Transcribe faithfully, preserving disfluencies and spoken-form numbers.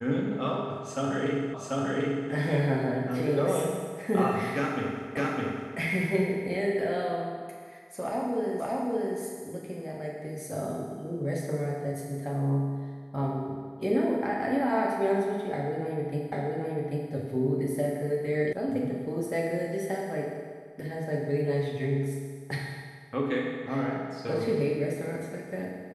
Hmm? Oh, sorry. Sorry. How's it going? Cause Ah, got me. Got me. and um so I was looking at like this um new restaurant that's in town. Um you know, I, I you know, I, to be honest with you, I really don't even think the food is that good there. I don't think the food's that good. It just have like it has like really nice drinks. Okay. All right. Don't So, you hate restaurants like that?